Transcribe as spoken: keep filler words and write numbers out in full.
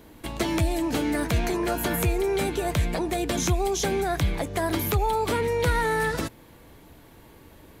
Đang đầy bề rung răng, ai ta đang